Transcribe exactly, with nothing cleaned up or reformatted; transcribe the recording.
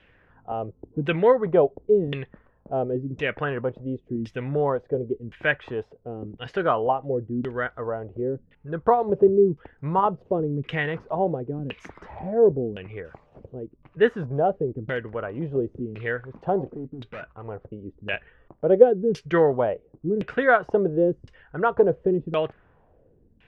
Um, but the more we go in, um, as you can see, I planted a bunch of these trees, the more it's going to get infectious. Um, I still got a lot more dude around here. And the problem with the new mob spawning mechanics, oh my god, it's terrible in here. Like, this is nothing compared to what I usually see in here. There's tons of creepers, but I'm going to get used to that. But I got this doorway. I'm going to clear out some of this. I'm not going to finish it all.